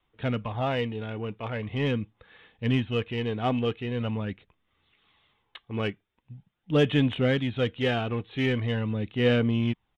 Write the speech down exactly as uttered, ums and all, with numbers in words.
kind of behind, and I went behind him, and he's looking, and I'm looking, and I'm like, I'm like, Legends, right? He's like, yeah, I don't see him here. I'm like, yeah, me.